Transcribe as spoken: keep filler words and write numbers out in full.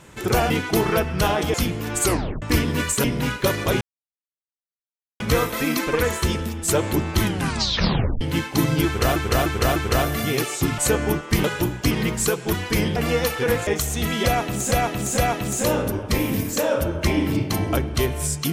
Травику родная, собутыльник сальника поймет и простит. Собутыльнику не враг, враг, враг, враг не суть. Собутыльник, собутыльник, собутыльник, красивая семья. За, за, собутыльник, собутыльнику отец и